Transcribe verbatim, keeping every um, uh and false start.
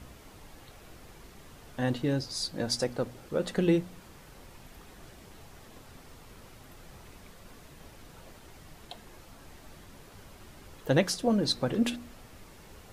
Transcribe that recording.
And here's yeah, stacked up vertically. The next one is quite interesting.